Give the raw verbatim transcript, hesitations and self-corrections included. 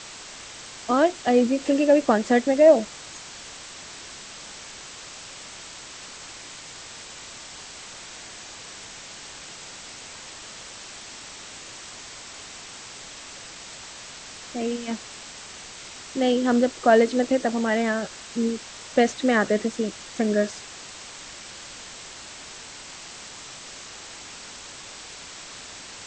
और अरिजीत सिंह के कभी कॉन्सर्ट में गए हो? सही है। नहीं, हम जब कॉलेज में थे तब हमारे यहाँ फेस्ट में आते थे सिंगर्स।